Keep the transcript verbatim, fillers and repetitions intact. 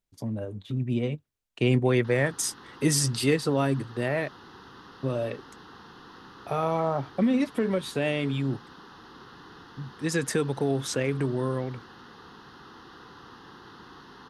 It's on the G B A, Game Boy Advance. It's just like that, but uh, I mean, it's pretty much the same. You, it's a typical save the world.